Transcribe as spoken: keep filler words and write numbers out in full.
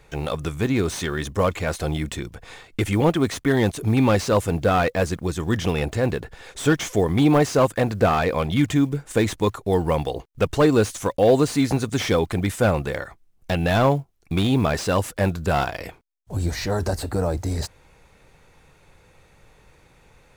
of the video series broadcast on YouTube. If you want to experience Me, Myself, and Die as it was originally intended, search for Me, Myself, and Die on YouTube, Facebook, or Rumble. The playlists for all the seasons of the show can be found there. And now, Me, Myself, and Die. Are you sure that's a good idea?